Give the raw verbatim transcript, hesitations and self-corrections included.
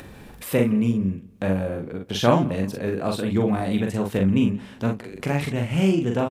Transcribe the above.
feminien uh, persoon bent, uh, als een jongen en je bent heel feminien, dan krijg je de hele dag